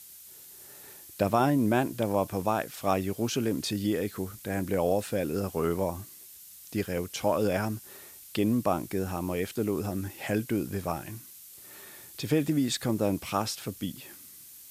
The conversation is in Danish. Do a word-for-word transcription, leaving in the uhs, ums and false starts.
Der var en mand, der var på vej fra Jerusalem til Jericho, da han blev overfaldet af røvere. De rev tøjet af ham, gennembankede ham og efterlod ham halvdød ved vejen. Tilfældigvis kom der en præst forbi.